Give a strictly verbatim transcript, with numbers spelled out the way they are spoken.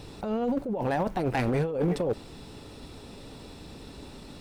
เออพวกกูบอกแล้วว่าแต่งแต่งไปเถอะไม่จบ